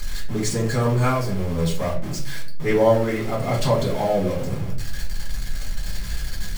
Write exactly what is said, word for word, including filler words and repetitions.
mixed income housing on those properties. They've already, I've, I've talked to all of them.